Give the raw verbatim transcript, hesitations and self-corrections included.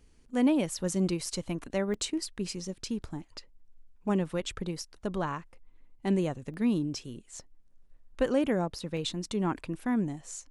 Linnaeus was induced to think that there were two species of tea plant, one of which produced the black and the other the green teas. But later observations do not confirm this,